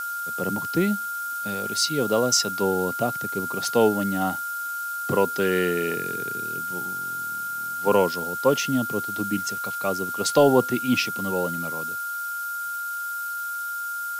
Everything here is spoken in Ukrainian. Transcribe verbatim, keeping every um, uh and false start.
перемогти, Росія вдалася до тактики використовування проти ворожого оточення, проти тубільців Кавказу, використовувати інші поневолені народи.